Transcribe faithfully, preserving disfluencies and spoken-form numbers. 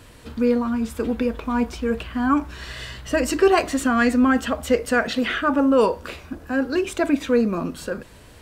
realise that will be applied to your account. So it's a good exercise, and my top tip to actually have a look at least every three months of